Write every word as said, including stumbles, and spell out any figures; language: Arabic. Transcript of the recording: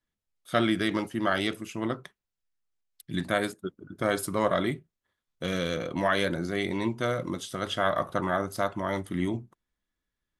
خلي دايما في معايير في شغلك اللي انت عايز انت عايز تدور عليه، آه، معينة، زي ان انت ما تشتغلش على اكتر من عدد ساعات معين في اليوم.